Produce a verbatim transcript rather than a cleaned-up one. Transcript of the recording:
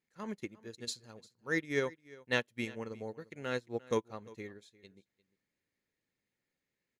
commentating business and how it went from radio now to being one of the more recognizable co-commentators in the